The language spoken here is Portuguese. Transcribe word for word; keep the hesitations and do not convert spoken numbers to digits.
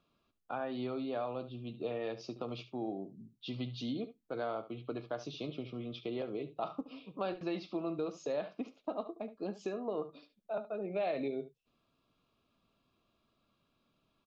Aí eu e ela divi- é, aceitamos, tipo, dividir pra, pra gente poder ficar assistindo, tinha um filme que a gente queria ver e tal. Mas aí, tipo, não deu certo e tal, aí cancelou. Aí eu falei, velho.